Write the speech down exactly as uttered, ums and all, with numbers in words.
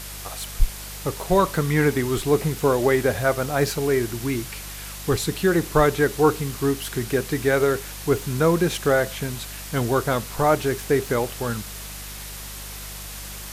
A core community was looking for a way to have an isolated week where security project working groups could get together with no distractions and work on projects they felt were important.